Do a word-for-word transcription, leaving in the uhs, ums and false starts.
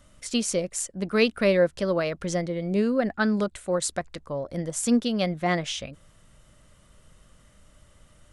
sixty-six, the great crater of Kilauea presented a new and unlooked-for spectacle in the sinking and vanishing